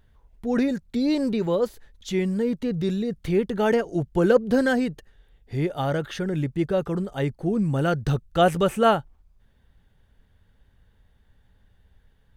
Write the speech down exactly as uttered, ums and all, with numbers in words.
पुढील तीन दिवस चेन्नई ते दिल्ली थेट गाड्या उपलब्ध नाहीत हे आरक्षण लिपिकाकडून ऐकून मला धक्काच बसला.